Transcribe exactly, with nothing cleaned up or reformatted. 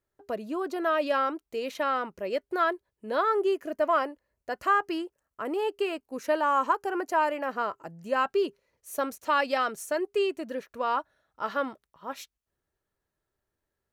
परियोजनायां तेषां प्रयत्नान् न अङ्गीकृतवान्, तथापि अनेके कुशलाः कर्मचारिणः अद्यापि संस्थायां सन्तीति दृष्ट्वा अहम् आश्चर्यचकितः अस्मि।